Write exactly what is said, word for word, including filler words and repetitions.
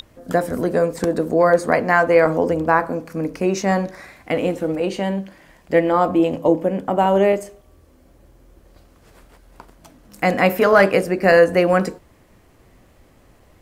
definitely going through a divorce. Right now they are holding back on communication and information. They're not being open about it. And I feel like it's because they want to